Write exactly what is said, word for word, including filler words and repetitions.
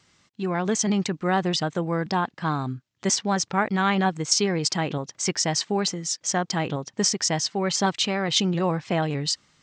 You are listening to brothers of the word dot com. This was part nine of the series titled Success Forces, subtitled The Success Force of Cherishing Your Failures.